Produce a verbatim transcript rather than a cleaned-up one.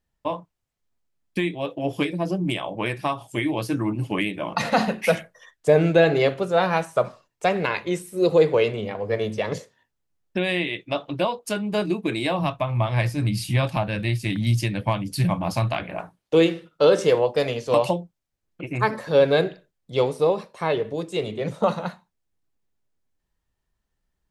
哦，对我我回他是秒回，他回我是轮回，你知道吗？真真的，你也不知道他什在哪一世会回你啊！我跟你讲，对，然后然后真的，如果你要他帮忙，还是你需要他的那些意见的话，你最好马上打给他。对，而且我跟你说，他通，嗯他哼，可能有时候他也不接你电话，